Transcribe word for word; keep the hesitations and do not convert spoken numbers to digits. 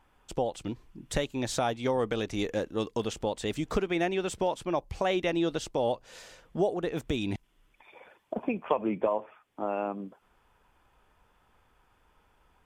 sportsman, taking aside your ability at other sports, if you could have been any other sportsman or played any other sport, what would it have been? I think probably golf. Um,